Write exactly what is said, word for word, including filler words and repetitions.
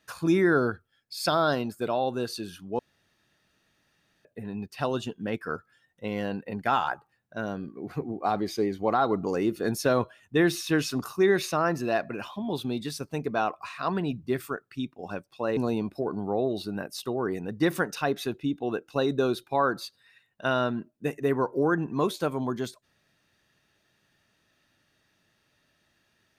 clear signs that all this is an intelligent maker and, and God, um, obviously is what I would believe. And so there's, there's some clear signs of that, but it humbles me just to think about how many different people have played really important roles in that story, and the different types of people that played those parts. Um, they, they were ordinary. Most of them were just